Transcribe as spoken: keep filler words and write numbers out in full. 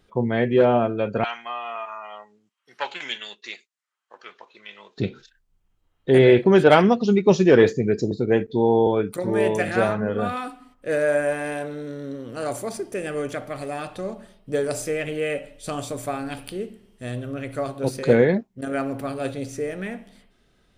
commedia al dramma in pochi minuti, proprio in pochi minuti. E beh, E come dramma cosa mi consiglieresti invece, visto che è il tuo, il come tuo genere? dramma, ehm, allora forse te ne avevo già parlato della serie Sons of Anarchy, eh, non mi ricordo Ok, se ne avevamo parlato insieme.